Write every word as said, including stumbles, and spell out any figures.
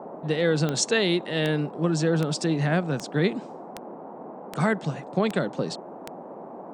to Arizona State. And what does Arizona State have that's great? Guard play, point guard plays.